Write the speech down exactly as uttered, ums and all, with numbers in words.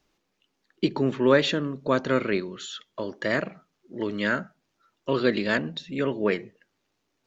Hi conflueixen quatre rius: el Ter, l'Onyar, el Galligants i el Güell.